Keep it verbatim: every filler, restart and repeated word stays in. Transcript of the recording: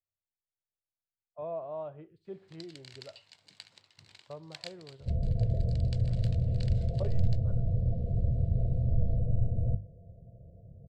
اه اه هي... سيلف هيلينج بقى. طب ما حلو ده. طيب